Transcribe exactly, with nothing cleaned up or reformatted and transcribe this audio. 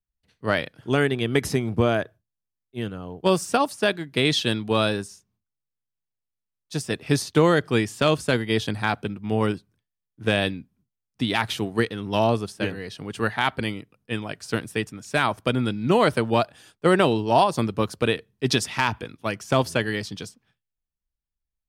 right, learning and mixing, but, you know. Well, self-segregation was just that historically, self-segregation happened more than the actual written laws of segregation, yeah. which were happening in like certain states in the South. But in the North, it what there were no laws on the books, but it, it just happened. Like self-segregation just